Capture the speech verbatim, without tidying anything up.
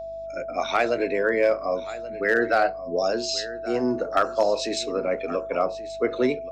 a highlighted area of where that was in our policy so that I could look it up quickly.